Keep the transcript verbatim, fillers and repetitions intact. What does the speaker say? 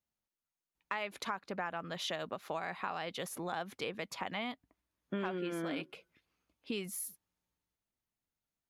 I've talked about on the show before how I just love David Tennant. Mm. How he's like, he's